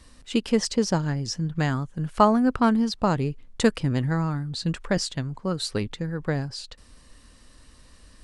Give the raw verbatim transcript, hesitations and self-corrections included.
She kissed his eyes and mouth, and falling upon his body, took him in her arms and pressed him closely to her breast.